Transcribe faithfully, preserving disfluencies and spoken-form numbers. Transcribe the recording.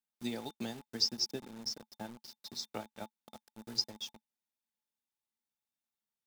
The old man persisted in his attempt to strike up a conversation.